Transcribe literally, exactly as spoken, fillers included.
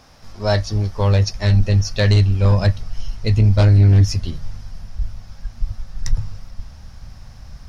Vassar College and then studied law at Edinburgh University.